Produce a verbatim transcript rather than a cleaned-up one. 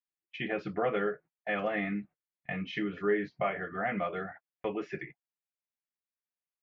She has a brother, Alain, and she was raised by her grandmother, Felicity.